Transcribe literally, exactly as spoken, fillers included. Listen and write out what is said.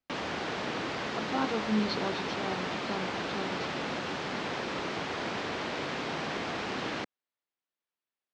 A part of me is also trying to come to terms.